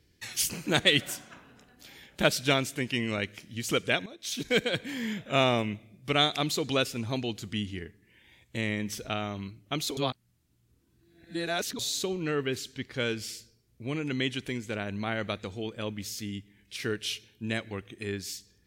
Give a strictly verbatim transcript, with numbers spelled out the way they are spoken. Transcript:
night. Pastor John's thinking, like, you slept that much? um, but I, I'm so blessed and humbled to be here. And um, I'm so, I was so nervous because one of the major things that I admire about the whole L B C church network is